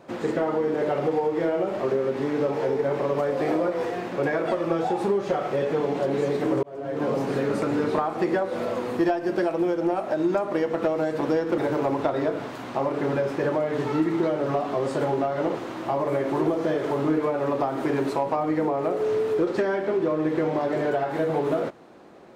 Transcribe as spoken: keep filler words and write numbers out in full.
ചിക്കാഗോയിലെ കടന്നു പോവുകയാണ്. അവിടെയുള്ള ജീവിതം അനുഗ്രഹപ്രദമായി തീരുവാൻ അവനേർപ്പെടുന്ന ശുശ്രൂഷ ഏറ്റവും അനുഗ്രഹിക്കപ്പെടുവാനായിട്ട് നമുക്ക് ദൈവസന്നിധിയിൽ പ്രാർത്ഥിക്കാം. ഈ രാജ്യത്ത് കടന്നു വരുന്ന എല്ലാ പ്രിയപ്പെട്ടവരുടെ ഹൃദയത്തിൽ ഗ്രഹം നമുക്കറിയാം. അവർക്കിവിടെ സ്ഥിരമായിട്ട് ജീവിക്കുവാനുള്ള അവസരം ഉണ്ടാകണം. അവരുടെ കുടുംബത്തെ കൊണ്ടുവരുവാനുള്ള താല്പര്യം സ്വാഭാവികമാണ്. തീർച്ചയായിട്ടും ജോൺലിക്കും അങ്ങനെ ഒരു ആഗ്രഹമുണ്ട്.